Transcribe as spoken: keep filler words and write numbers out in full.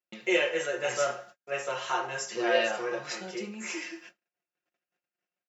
Yeah, it's like there's a there's a hardness to it as to the pancake.